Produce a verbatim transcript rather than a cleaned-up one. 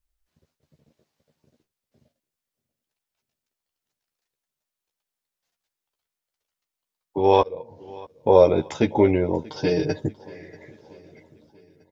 Voilà. Voilà, elle est très connue, donc très...